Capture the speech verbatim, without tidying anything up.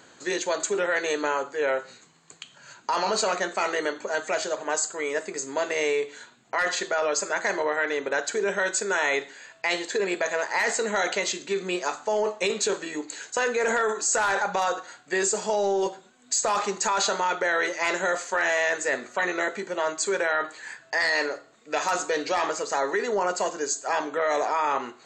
V H one, Twitter her name out there. Um, I'm not sure I can find her name and, and flash it up on my screen. I think it's Money Archibald or something. I can't remember her name, but I tweeted her tonight, and she tweeted me back, and I asked her, can she give me a phone interview so I can get her side about this whole stalking Tasha Marbury and her friends and friending her people on Twitter and the husband drama stuff. So I really want to talk to this um girl. Um,